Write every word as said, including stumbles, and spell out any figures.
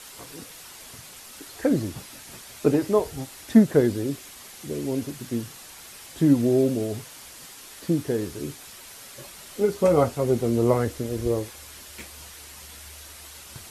It's cosy, but it's not too cosy. You don't want it to be too warm or too cosy. It looks quite nice how they've done the lighting as well.